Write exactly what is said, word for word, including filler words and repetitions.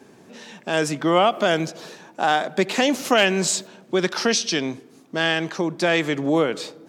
as he grew up, and uh, became friends with a Christian man called David Wood.